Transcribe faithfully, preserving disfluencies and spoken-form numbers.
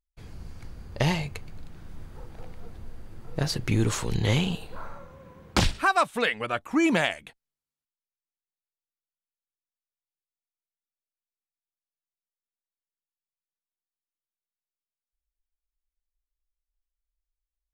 Egg? That's a beautiful name. Have a fling with a cream egg.